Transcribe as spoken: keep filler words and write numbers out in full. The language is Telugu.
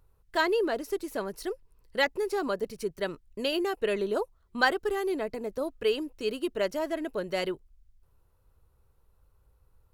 కానీ మరుసటి సంవత్సరం, రత్నజ మొదటి చిత్రం నేనాపిరళిలో మరపురాని నటనతో ప్రేమ్ తిరిగి ప్రజాదరణ పొందారు.